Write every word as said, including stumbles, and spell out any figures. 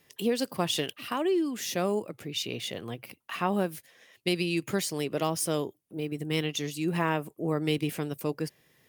Here's a question. How do you show appreciation? Like, how have maybe you personally, but also maybe the managers you have, or maybe from the focus